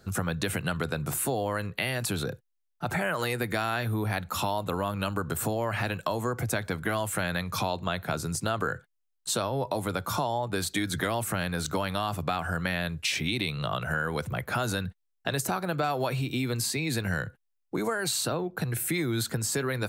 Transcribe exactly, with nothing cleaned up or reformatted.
from a different number than before and answers it. Apparently, the guy who had called the wrong number before had an overprotective girlfriend and called my cousin's number. So, over the call, this dude's girlfriend is going off about her man cheating on her with my cousin and is talking about what he even sees in her. We were so confused considering the